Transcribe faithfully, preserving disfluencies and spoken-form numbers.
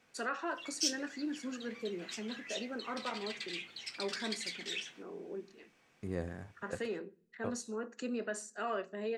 بصراحة القسم اللي أنا فيه ما فيهوش غير كيميا، إحنا بناخد تقريبا أربع مواد كيميا أو خمسة كمان لو قلت يعني. ياه. حرفيا خمس مواد كيميا بس. اه فهي